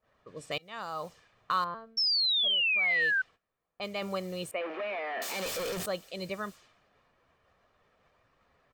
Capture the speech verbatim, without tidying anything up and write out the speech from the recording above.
People say no. Um, but it's like, and then when we say where, and it, it's like in a different